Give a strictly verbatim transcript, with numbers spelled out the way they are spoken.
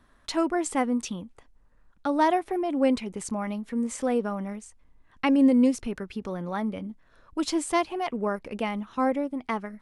October seventeenth. A letter for midwinter this morning from the slave owners, I mean the newspaper people in London, which has set him at work again harder than ever.